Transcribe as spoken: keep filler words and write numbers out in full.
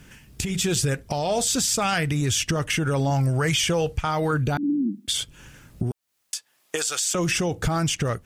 teaches that all society is structured along racial power dynamics. Race is a social construct